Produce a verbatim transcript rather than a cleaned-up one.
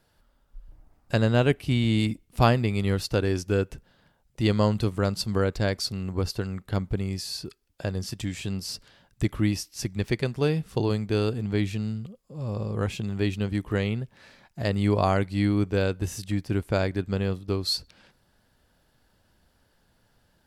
And another key finding in your study is that the amount of ransomware attacks on Western companies and institutions decreased significantly following the invasion, uh, Russian invasion of Ukraine. And you argue that this is due to the fact that many of those